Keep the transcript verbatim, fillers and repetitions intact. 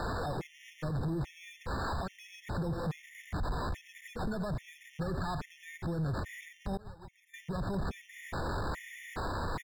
None of us no topic when the ruffles